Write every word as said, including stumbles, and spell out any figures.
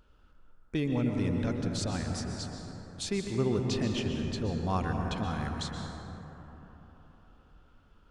Being one of the inductive sciences, received little attention until modern times.